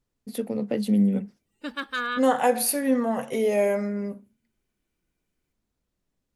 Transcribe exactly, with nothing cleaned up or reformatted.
Ceux qu'on n'a pas du minimum. Non, absolument. Et, euh,